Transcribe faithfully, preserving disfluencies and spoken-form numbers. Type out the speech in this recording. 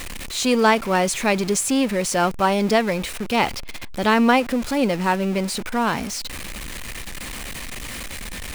She likewise tried to deceive herself by endeavoring to forget, that I might complain of having been surprised.